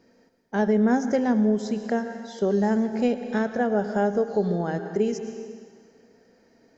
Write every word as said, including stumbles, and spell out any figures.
Además de la música, Solange ha trabajado como actriz